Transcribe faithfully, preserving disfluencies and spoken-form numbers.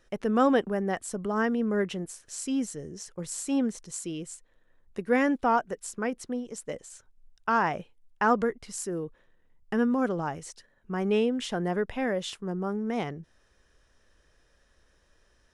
At the moment when that sublime emergence ceases, or seems to cease, the grand thought that smites me is this: I, Albert Tissu, am immortalized. My name shall never perish from among men.